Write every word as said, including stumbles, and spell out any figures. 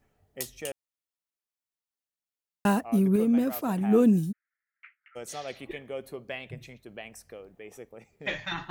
Gba ìwé mẹ́fà lónìí. So it's not like you can go to a bank and change the bank's code, basically.